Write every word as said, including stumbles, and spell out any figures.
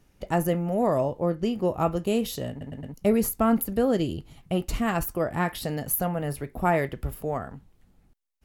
as a moral or legal obligation, a responsibility, a task or action that someone is required to perform.